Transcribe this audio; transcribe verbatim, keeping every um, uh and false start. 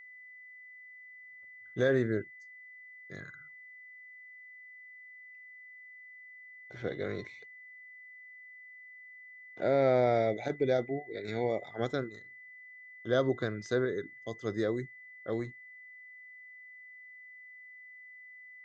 لاري بيرد. يعني اتفاق جميل. أه بحب لعبه، يعني هو عامة يعني لعبه كان سابق الفترة دي أوي أوي.